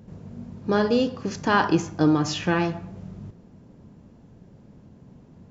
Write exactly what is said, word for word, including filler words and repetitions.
Maili Kofta is a must try